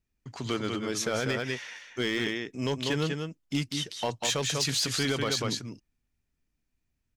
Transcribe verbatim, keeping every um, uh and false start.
kullanıyordum mesela. Hani, hani e, Nokia'nın ilk altmış altı çift sıfır ile başladım.